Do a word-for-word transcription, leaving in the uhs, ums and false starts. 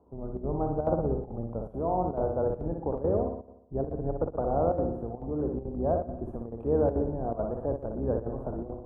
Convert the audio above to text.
se me olvidó mandar mi documentación, la, la dejé en el correo, ya la tenía preparada y según yo le di enviar y que se me queda ahí en la bandeja de salida, ya no salió.